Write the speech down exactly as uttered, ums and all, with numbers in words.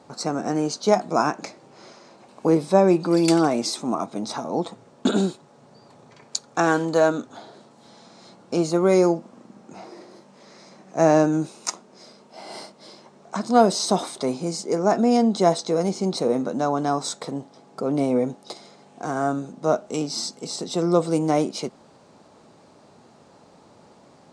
and he's jet black with very green eyes, from what I've been told. And um, he's a real, um, I don't know, a softie. He's, he'll let me and Jess do anything to him, but no one else can go near him. Um, but he's, he's such a lovely nature.